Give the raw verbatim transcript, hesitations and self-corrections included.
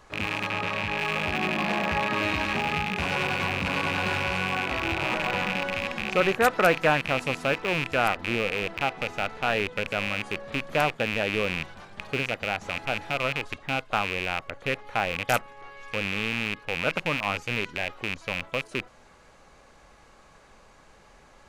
สวัสดีครับรายการข่าวสดสายตรงจาก วี โอ เอ ภาคภาษาไทยประจำวันศุกร์ที่เก้ากันยายนพุทธศักราชสองพันห้าร้อยหกสิบห้าตามเวลาประเทศไทยนะครับวันนี้มีผมรัตพล อ่อนสนิทและคุณทรงพจน์สุข